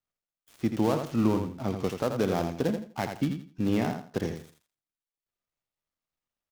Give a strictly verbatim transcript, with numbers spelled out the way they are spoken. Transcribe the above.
Situats l'un al costat de l'altre, aquí n'hi ha tres.